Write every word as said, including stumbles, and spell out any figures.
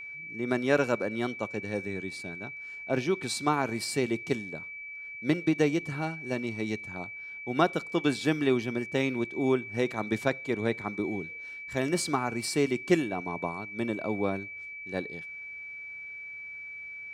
لمن يرغب أن ينتقد هذه الرسالة، أرجوك اسمع الرسالة كلها من بدايتها لنهايتها، وما تقتبس جملة وجملتين وتقول هيك عم بفكر وهيك عم بيقول. خلينا نسمع الرسالة كلها مع بعض من الأول للآخر.